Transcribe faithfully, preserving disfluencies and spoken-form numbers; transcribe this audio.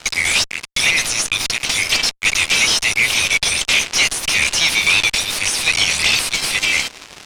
Bringen Sie es auf den Punkt mit dem Licht der Gewerbepunkt. Jetzt kreative Werbeprofis für Ihr Helfen finden.